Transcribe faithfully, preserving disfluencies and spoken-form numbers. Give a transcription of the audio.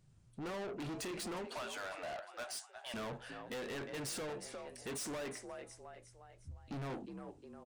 No, he takes no pleasure in that. That's, you know, and, and, and so it's like, you know,